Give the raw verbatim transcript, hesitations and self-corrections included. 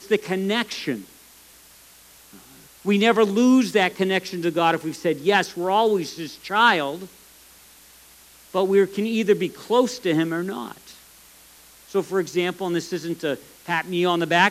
the connection. We never lose that connection to God if we've said, yes, we're always his child, but we can either be close to him or not. So, for example, and this isn't to pat me on the back,